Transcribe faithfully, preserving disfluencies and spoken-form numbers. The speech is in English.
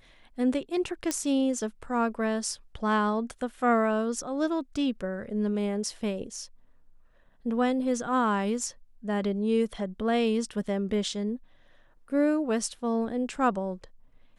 and the intricacies of progress plowed the furrows a little deeper in the man's face. And when his eyes, that in youth had blazed with ambition, grew wistful and troubled,